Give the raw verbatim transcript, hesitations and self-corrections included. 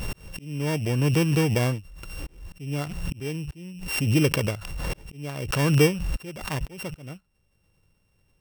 ᱤᱧ ᱱᱚᱣᱟ ᱵᱚᱱᱚᱫᱚᱞ ᱫᱚ ᱵᱟᱝ ᱤᱧᱟᱹᱜ ᱵᱮᱝᱠ ᱤᱧ ᱥᱤᱜᱤᱞ ᱟᱠᱟᱫᱟ, ᱤᱧᱟᱹᱜ ᱮᱠᱟᱣᱩᱱᱴ ᱫᱚ ᱪᱮᱫ ᱟᱯᱳᱥ ᱟᱠᱟᱱᱟ?